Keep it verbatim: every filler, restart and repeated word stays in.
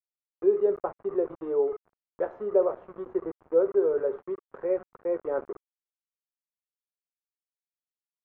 deuxième partie de la vidéo. Merci d'avoir suivi cet épisode. La suite très très bientôt.